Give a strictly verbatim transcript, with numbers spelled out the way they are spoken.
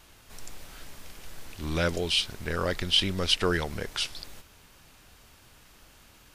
levels, and there I can see my stereo mix.